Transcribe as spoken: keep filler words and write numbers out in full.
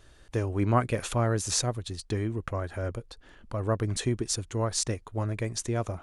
"Still, we might get fire as the savages do," replied Herbert, "by rubbing two bits of dry stick one against the other."